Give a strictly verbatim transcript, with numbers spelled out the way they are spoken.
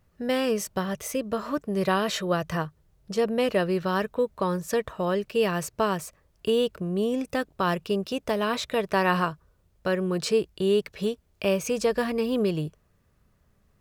मैं इस बात से बहुत निराश हुआ था जब मैं रविवार को कॉन्सर्ट हॉल के आसपास एक मील तक पार्किंग की तलाश करता रहा, पर मुझे एक भी ऐसी जगह नहीं मिली।